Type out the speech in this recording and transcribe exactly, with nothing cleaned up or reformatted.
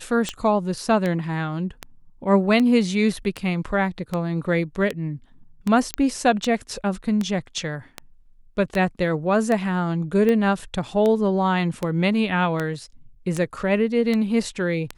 first called the Southern Hound, or when his use became practical in Great Britain, must be subjects of conjecture, but that there was a hound good enough to hold the line for many hours is accredited in history